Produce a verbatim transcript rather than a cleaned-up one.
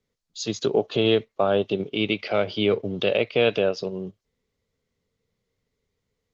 Siehst du, okay, bei dem Edeka hier um der Ecke, der so ein